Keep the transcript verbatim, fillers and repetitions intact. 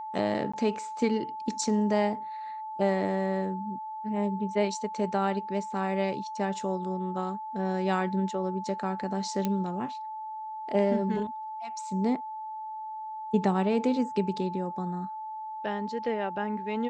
Eee, tekstil içinde, eee, bize, işte, tedarik vesaire ihtiyaç olduğunda, eee, yardımcı olabilecek arkadaşlarım da var. Hı Eee, hı. bunların hepsini idare ederiz gibi geliyor bana. Bence de ya, ben güveniyorum.